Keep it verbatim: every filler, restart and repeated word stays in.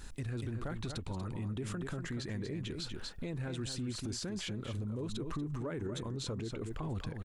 It has been practiced upon in different countries and ages, and has received the sanction of the most approved writers on the subject of politics.